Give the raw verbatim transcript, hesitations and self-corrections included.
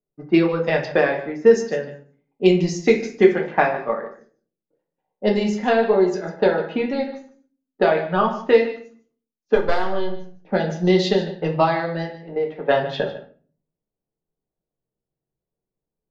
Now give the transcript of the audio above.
deal with antibiotic resistance into six different categories. And these categories are therapeutics, diagnostics, surveillance, transmission, environment, and intervention.